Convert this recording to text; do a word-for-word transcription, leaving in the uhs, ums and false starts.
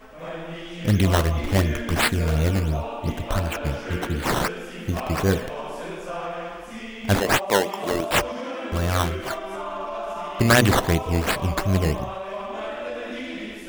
and do not intend to pursue my enemy with the punishment which is his desert. As I spoke, closed my eyes. The magistrate was intimidated.